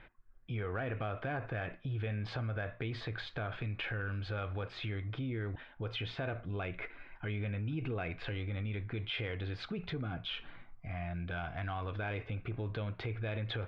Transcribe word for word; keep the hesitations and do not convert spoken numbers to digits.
You're right about that, that even some of that basic stuff in terms of what's your gear, what's your setup like, are you going to need lights, are you going to need a good chair, does it squeak too much, and uh, and all of that, I think people don't take that into